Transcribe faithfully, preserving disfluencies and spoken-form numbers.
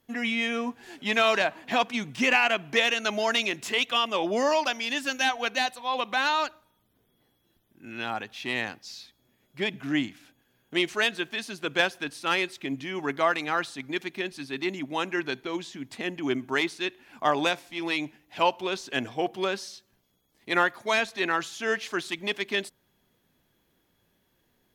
you, you know, to help you get out of bed in the morning and take on the world? I mean, isn't that what that's all about? Not a chance. Good grief. I mean, friends, if this is the best that science can do regarding our significance, is it any wonder that those who tend to embrace it are left feeling helpless and hopeless? In our quest, in our search for significance,